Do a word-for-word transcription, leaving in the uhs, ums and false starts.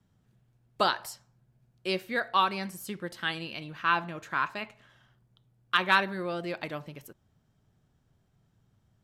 But if your audience is super tiny and you have no traffic, I gotta be real with you, I don't think it's a